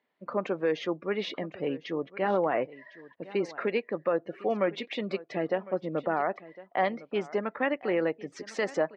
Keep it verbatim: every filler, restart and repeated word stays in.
and controversial British M P George Galloway, a fierce critic of both the former Egyptian dictator Hosni Mubarak and his democratically elected successor